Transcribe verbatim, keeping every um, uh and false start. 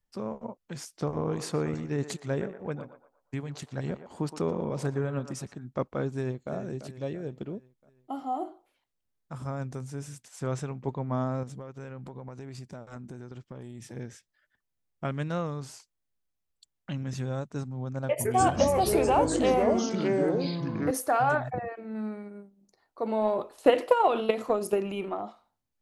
So- Estoy, soy de Chiclayo. Bueno, vivo en Chiclayo. Justo va a salir una noticia que el Papa es de acá, de Chiclayo, de Perú. Ajá. Ajá, entonces este, se va a hacer un poco más, va a tener un poco más de visitantes de otros países. Al menos en mi ciudad es muy buena la Esta, comida. esta ciudad em, está Dime. em, como cerca o lejos de Lima.